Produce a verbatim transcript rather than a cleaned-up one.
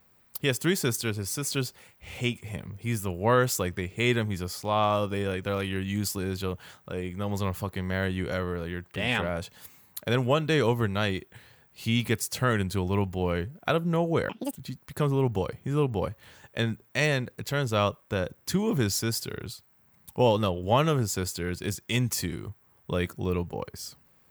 he has three sisters. His sisters hate him. He's the worst. Like, they hate him. He's a slob. They like they're like, you're useless. You're like, no one's gonna fucking marry you ever. Like, you're Damn. trash. And then one day overnight, he gets turned into a little boy out of nowhere. He becomes a little boy. He's a little boy. And and it turns out that two of his sisters, well, no, one of his sisters is into like little boys.